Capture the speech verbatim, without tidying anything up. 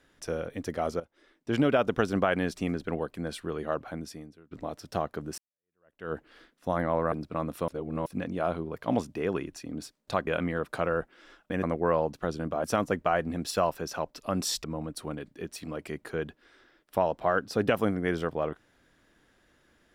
to, into Gaza. There's no doubt that President Biden and his team has been working this really hard behind the scenes. There's been lots of talk of the C I A director flying all around. He's been on the phone with Netanyahu like almost daily, it seems. Talking to Amir of Qatar and on the world, President Biden. It sounds like Biden himself has helped unstick moments when it, it seemed like it could fall apart. So I definitely think they deserve a lot of